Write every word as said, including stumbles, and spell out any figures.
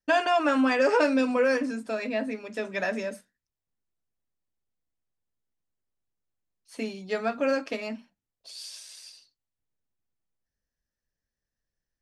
No, no, me muero, me muero del susto, dije así, muchas gracias. Sí, yo me acuerdo que...